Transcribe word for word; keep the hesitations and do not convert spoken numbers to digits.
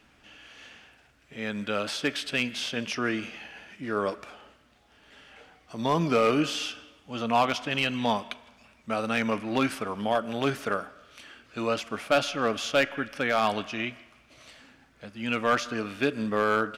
in uh, sixteenth century Europe. Among those was an Augustinian monk by the name of Luther, Martin Luther, who was professor of sacred theology at the University of Wittenberg